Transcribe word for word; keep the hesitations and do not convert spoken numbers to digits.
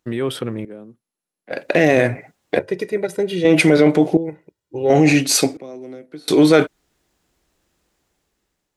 mil, se eu não me engano. É, até que tem bastante gente, mas é um pouco longe de São Paulo, né. Pessoas